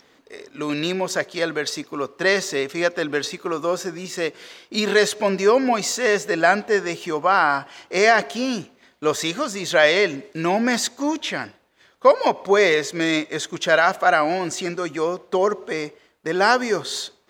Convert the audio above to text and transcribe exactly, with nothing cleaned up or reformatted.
Eh, lo unimos aquí al versículo trece. Fíjate, el versículo doce dice, y respondió Moisés delante de Jehová, he aquí, los hijos de Israel no me escuchan. ¿Cómo pues me escuchará Faraón siendo yo torpe de labios?